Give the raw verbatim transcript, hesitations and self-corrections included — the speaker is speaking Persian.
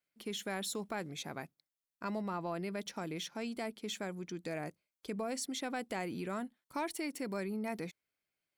کشور صحبت می شود. اما موانع و چالش هایی در کشور وجود دارد که باعث می شود در ایران کارت اعتباری نداشته